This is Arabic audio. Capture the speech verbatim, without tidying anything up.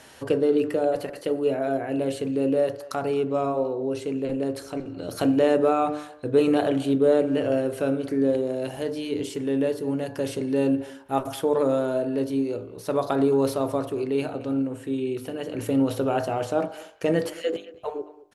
وكذلك تحتوي على شلالات قريبة وشلالات خل- خلابة بين الجبال. آه، فمثل آه، هذه الشلالات، هناك شلال أقشر آه، الذي سبق لي وسافرت إليه أظن في سنة ألفين وسبعة عشر. كانت هذه